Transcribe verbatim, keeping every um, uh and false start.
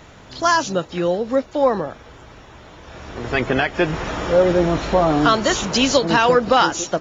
Plasma fuel reformer. Everything connected? Everything was fine. On this diesel-powered bus, the